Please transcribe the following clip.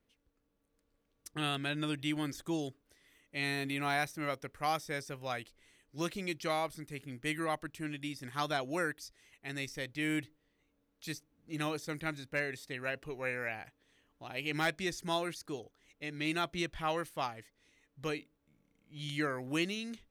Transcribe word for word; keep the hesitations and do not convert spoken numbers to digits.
um, at another D one school. And, you know, I asked him about the process of, like, looking at jobs and taking bigger opportunities and how that works. And they said, dude, just, you know, sometimes it's better to stay right put where you're at. Like, it might be a smaller school. It may not be a Power Five. But you're winning.